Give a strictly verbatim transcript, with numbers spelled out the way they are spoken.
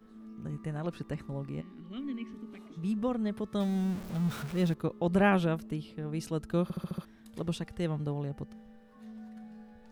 tie najlepšie technológie. Hlavne nech sa to tak výborne potom, vieš, ako odráža v tých výsledkoch, lebo však tie vám dovolia potom